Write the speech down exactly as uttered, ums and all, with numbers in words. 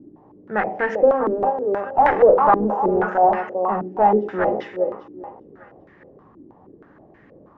Macpherson Edward von Singapore and French Bridge.